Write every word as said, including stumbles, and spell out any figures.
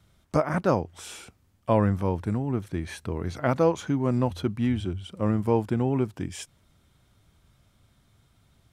But adults are involved in all of these stories. Adults who were not abusers are involved in all of these